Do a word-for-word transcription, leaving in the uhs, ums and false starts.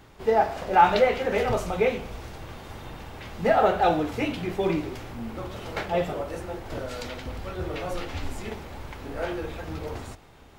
بتاع العمليه كده بقينا بصمجيه. نقرا الاول think before you do. دكتور ايوه بعد اذنك، لما كل ما النظر بيزيد بنقلل حجم القرص.